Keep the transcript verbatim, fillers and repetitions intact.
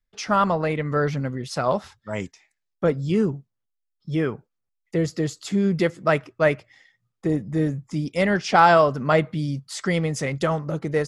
trauma-laden version of yourself. Right. But you, you, there's, there's two different, like, like the, the, the inner child might be screaming, saying, don't look at this.